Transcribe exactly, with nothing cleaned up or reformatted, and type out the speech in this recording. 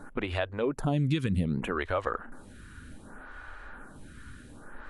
but he had no time given him to recover.